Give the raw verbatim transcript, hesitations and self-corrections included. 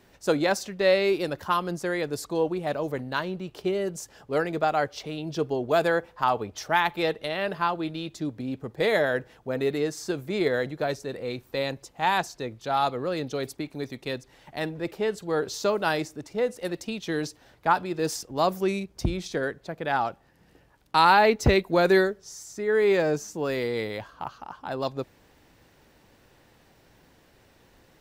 So yesterday in the commons area of the school, we had over ninety kids learning about our changeable weather, how we track it, and how we need to be prepared when it is severe. You guys did a fantastic job. I really enjoyed speaking with you kids, and the kids were so nice. The kids and the teachers got me this lovely t-shirt. Check it out. I take weather seriously. I love the